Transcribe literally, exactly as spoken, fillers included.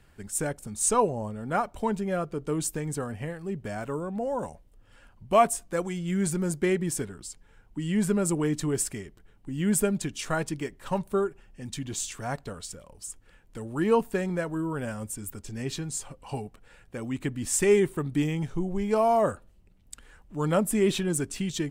sex, and so on are not pointing out that those things are inherently bad or immoral, but that we use them as babysitters. We use them as a way to escape. We use them to try to get comfort and to distract ourselves. The real thing that we renounce is the tenacious hope that we could be saved from being who we are. Renunciation is a teaching